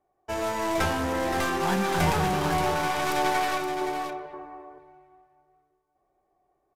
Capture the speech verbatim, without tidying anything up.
one hundred audio.